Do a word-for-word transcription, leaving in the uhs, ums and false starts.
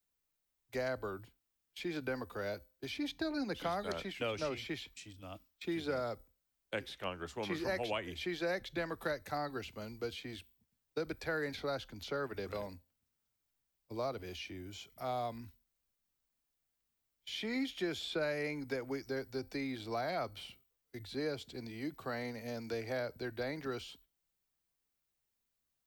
Gabbard. She's a Democrat. Is she still in the she's Congress? Not. She's, no, no she, she's she's not. She's uh, ex-congresswoman she's from ex, Hawaii. She's ex-Democrat congressman, but she's libertarian slash conservative right. on a lot of issues. Um, she's just saying that we that, that these labs exist in the Ukraine and they have they're dangerous